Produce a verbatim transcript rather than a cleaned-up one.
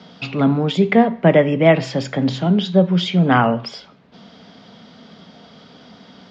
la música per a diverses cançons devocionals.